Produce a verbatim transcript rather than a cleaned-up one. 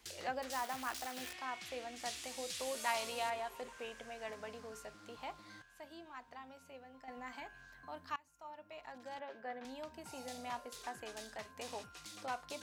अगर ज़्यादा मात्रा में इसका आप सेवन करते हो तो डायरिया या फिर पेट में गड़बड़ी हो सकती है। सही मात्रा में सेवन करना है और ख़ास तौर पे अगर गर्मियों के सीज़न में आप इसका सेवन करते हो तो आपके